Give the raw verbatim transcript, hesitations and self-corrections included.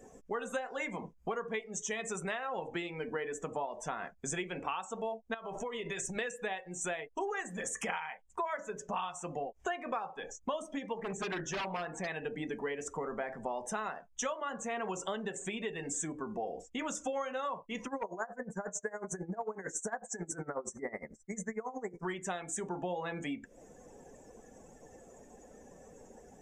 Where does that leave him? What are Peyton's chances now of being the greatest of all time? Is it even possible? Now, before you dismiss that and say, who is this guy? Of course it's possible. Think about this. Most people consider Joe Montana to be the greatest quarterback of all time. Joe Montana was undefeated in Super Bowls. He was four and oh. He threw eleven touchdowns and no interceptions in those games. He's the only three-time Super Bowl M V P.